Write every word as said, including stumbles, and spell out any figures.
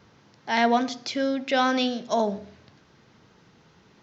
I want to join in. Oh.